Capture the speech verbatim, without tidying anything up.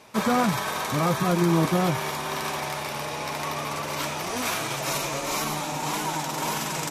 Berasa minuta.